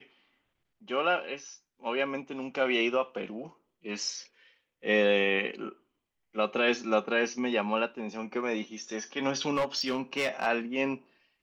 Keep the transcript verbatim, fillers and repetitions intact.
yo la es, obviamente nunca había ido a Perú. Es, eh, la otra vez, la otra vez me llamó la atención que me dijiste, es que no es una opción que alguien